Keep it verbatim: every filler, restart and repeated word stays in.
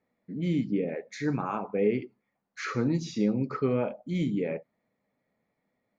异野芝麻为唇形科异野